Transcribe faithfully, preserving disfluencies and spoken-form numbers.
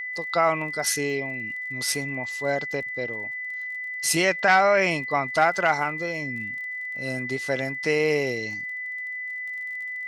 tocado nunca así un, un sismo fuerte, pero sí he estado en, cuando estaba trabajando en, en diferentes